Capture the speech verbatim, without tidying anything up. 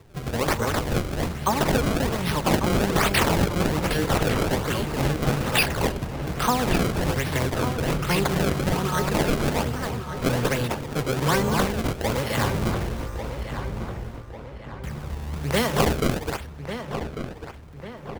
This, this, this.